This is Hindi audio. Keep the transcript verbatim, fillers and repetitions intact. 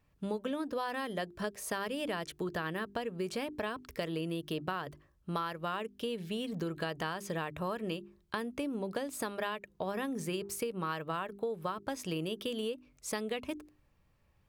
मुगलों द्वारा लगभग सारे राजपूताना पर विजय प्राप्त कर लेने के बाद मारवाड़ के वीर दुर्गादास राठौर ने अंतिम मुगल सम्राट औरंगज़ेब से मारवाड़ को वापस लेने के लिए संगठित